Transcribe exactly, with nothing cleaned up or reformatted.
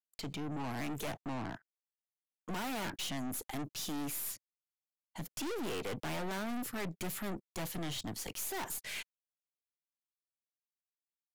to do more and get more. My actions and peace have deviated by allowing for a different definition of success.